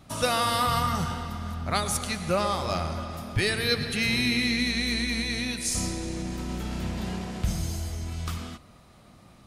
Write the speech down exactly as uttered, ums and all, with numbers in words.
Раскидала перья птиц.